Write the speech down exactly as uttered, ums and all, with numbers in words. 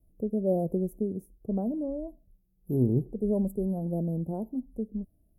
Det kan være, det kan ske på mange måder. Mm. Det behøver måske ikke engang være med en partner. Det kan